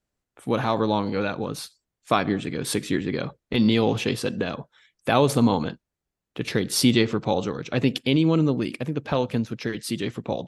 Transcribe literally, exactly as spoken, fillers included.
what, however long ago that was, five years ago, six years ago, and Neil Olshey said no, that was the moment to trade C J for Paul George. I think anyone in the league, I think the Pelicans would trade C J for Paul